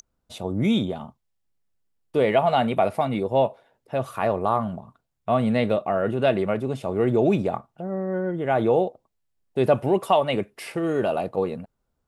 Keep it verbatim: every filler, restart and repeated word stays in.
小鱼一样。对，然后呢，你把它放进去以后，它有海有浪嘛，然后你那个饵就在里面，就跟小鱼儿游一样，嘚儿一下游。对，它不是靠那个吃的来勾引它。